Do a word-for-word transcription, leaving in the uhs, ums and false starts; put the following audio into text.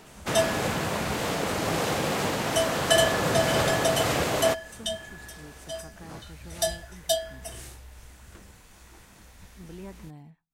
Чувствуется какая-то живая уютность. Бледная,